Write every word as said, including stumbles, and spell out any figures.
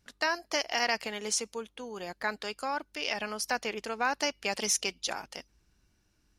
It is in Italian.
Importante era che nelle sepolture accanto ai corpi erano state ritrovate pietre scheggiate.